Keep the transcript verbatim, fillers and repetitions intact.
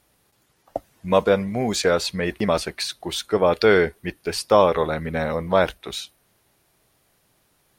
Ma pean muuseas meid viimaseks, kus kõva töö, mitte staar olemine on väärtus.